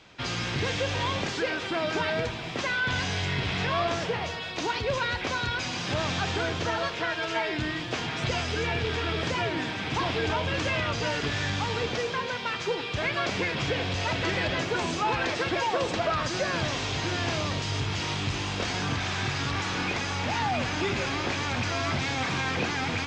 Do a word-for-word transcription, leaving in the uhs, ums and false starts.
When you have fun, a good fella kind of lady. Step the ladies in the stage. Hold me, hold me down, baby. Only female in my crew. Ain't no kid shit. Like the nigga do. All the chicken do. Fuck down. Woo!